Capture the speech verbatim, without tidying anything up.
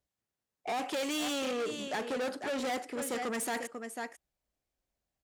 É aquele, aquele outro projeto que você ia começar, que começar